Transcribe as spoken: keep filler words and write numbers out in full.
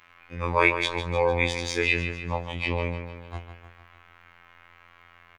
In the light of Norway's decision not to join.